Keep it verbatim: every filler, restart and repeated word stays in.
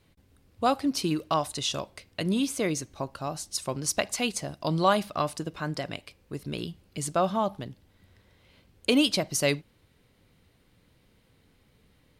Welcome to Aftershock, a new series of podcasts from The Spectator on life after the pandemic, with me, Isabel Hardman. In each episode,